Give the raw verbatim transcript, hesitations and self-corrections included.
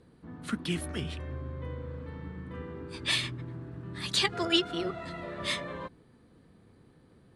Forgive me. I can't believe you.